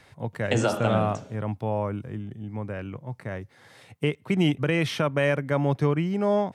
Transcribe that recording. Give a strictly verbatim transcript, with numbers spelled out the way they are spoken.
Ok, questo era, era un po' il, il, il modello. Ok. E quindi Brescia, Bergamo, Torino